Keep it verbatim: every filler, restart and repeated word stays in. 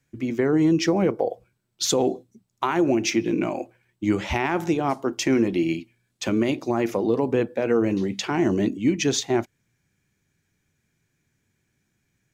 be very enjoyable. So I want you to know you have the opportunity to make life a little bit better in retirement. You just have